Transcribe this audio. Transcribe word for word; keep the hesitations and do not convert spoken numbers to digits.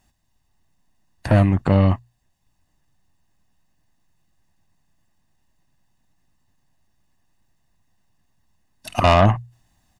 فاهمك اه. اه